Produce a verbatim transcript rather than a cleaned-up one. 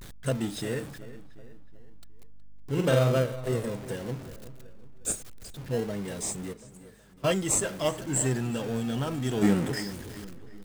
Tabii ki. Bunu beraber yanıtlayalım. Stupol'dan gelsin diye. Hangisi at üzerinde oynanan bir oyundur?